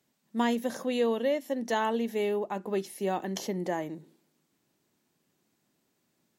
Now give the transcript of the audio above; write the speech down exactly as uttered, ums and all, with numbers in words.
Mae fy chwiorydd yn dal i fyw a gweithio yn Llundain.